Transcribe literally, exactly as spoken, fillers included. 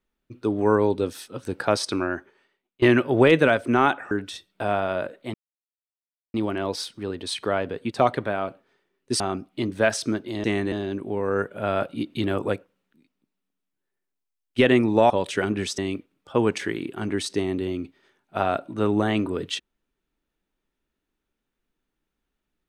the world of, of the customer in a way that I've not heard uh, anyone else really describe it. You talk about this um, investment in, in or, uh, you, you know, like getting law culture, understanding poetry, understanding uh, the language.